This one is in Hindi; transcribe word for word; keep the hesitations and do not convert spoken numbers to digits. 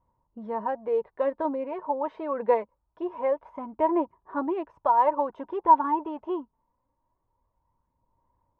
यह देखकर तो मेरे होश ही उड़ गए कि हेल्थ सेंटर ने हमें एक्सपायर हो चुकी दवाएं दी थी।